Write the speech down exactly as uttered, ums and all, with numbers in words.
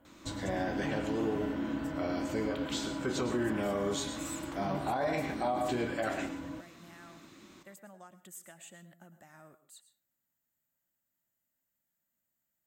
And they have a little uh, thing that fits over your nose. Um, I opted after. Right now, there's been a lot of discussion about